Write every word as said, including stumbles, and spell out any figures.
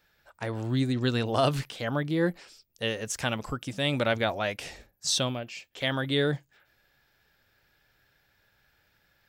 I really, really love camera gear. It's kind of a quirky thing, but I've got like so much camera gear.